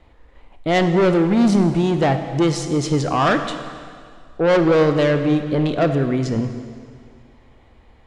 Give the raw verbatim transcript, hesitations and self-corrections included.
And will the reason be that this is his art, or will there be any other reason?